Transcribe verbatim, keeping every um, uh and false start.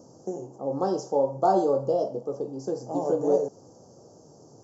Hmm. Oh, mine is for buy your dad the perfect gift, so it's a different oh, word.